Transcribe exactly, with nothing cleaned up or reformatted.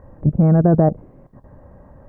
in Canada that